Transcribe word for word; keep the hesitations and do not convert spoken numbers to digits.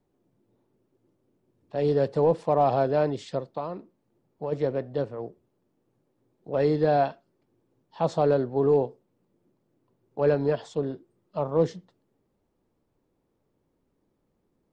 فإذا توفر هذان الشرطان وجب الدفع، وإذا حصل البلوغ ولم يحصل الرشد